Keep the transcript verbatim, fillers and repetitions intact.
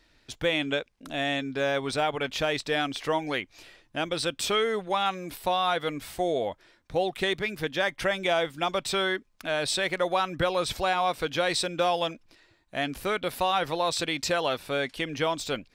Bend and uh, was able to chase down strongly. Numbers are two, one, five and four. Paul Keeping for Jack Trengove, number two. Uh, second to one, Bella's Flower for Jason Dolan. And third to five, Velocity Teller for Kim Johnston.